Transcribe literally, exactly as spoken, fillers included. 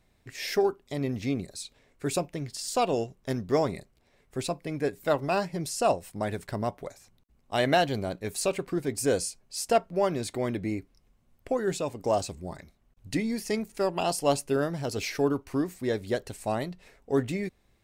short and ingenious, for something subtle and brilliant, for something that Fermat himself might have come up with. I imagine that if such a proof exists, step one is going to be, pour yourself a glass of wine. Do you think Fermat's last theorem has a shorter proof we have yet to find, or do you